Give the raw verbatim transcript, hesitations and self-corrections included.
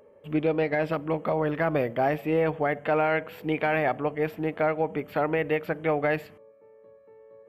Video में guys आप लोग का वेलकम है। गाइस ये व्हाइट कलर स्नीकर है, आप लोग ये स्नीकर को पिक्चर में देख सकते हो गाइस।